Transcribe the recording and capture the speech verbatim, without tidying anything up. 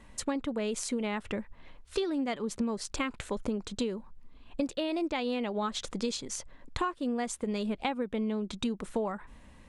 went away soon after, feeling that it was the most tactful thing to do, and Anne and Diana washed the dishes, talking less than they had ever been known to do before.